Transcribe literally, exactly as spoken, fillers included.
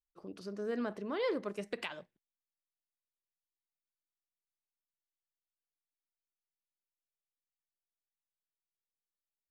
juntos antes del matrimonio, porque es pecado.